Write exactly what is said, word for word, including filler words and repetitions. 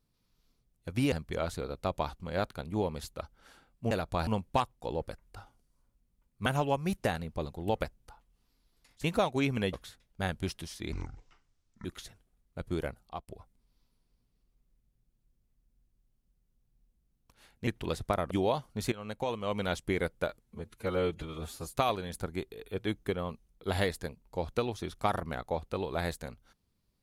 ja viehempiä asioita tapahtuu, mä jatkan juomista, mun eläpä on pakko lopettaa. Mä en halua mitään niin paljon kuin lopettaa. Siinä kauan kuin ihminen juoksi, mä en pysty siihen yksin. Mä pyydän apua. Niin tulee se paradoksi. Juo, niin siinä on ne kolme ominaispiirrettä, mitkä löytyy tuossa Stalinistakin, että ykkönen on läheisten kohtelu, siis karmea kohtelu, läheisten